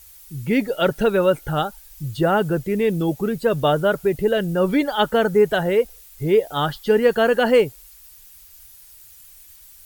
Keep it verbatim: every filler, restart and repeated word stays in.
Gig अर्थव्यवस्था ज्या गतीने नोकरीच्या बाजारपेठेला नवीन आकार देत आहे, हे आश्चर्यकारक आहे.